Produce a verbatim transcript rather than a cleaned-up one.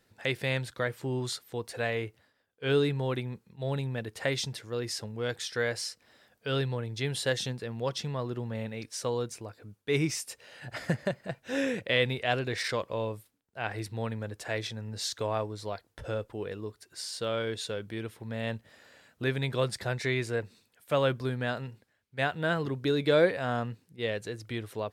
Hey fams, gratefuls for today. Early morning morning meditation to release some work stress, early morning gym sessions, and watching my little man eat solids like a beast. And he added a shot of uh, his morning meditation, and the sky was like purple. It looked so, so beautiful, man. Living in God's country as a fellow Blue Mountain Mountaineer, little Billy Goat. Um, yeah, it's it's beautiful up